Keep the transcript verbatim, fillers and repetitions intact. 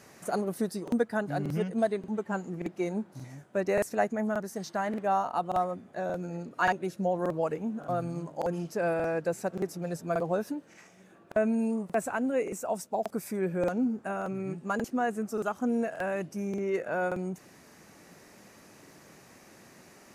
Das andere fühlt sich unbekannt an. Mhm. Ich würde immer den unbekannten Weg gehen, mhm. weil der ist vielleicht manchmal ein bisschen steiniger, aber ähm, eigentlich more rewarding. Mhm. Ähm, und äh, das hat mir zumindest immer geholfen. Ähm, das andere ist aufs Bauchgefühl hören. Ähm, mhm. Manchmal sind so Sachen, äh, die... Ähm,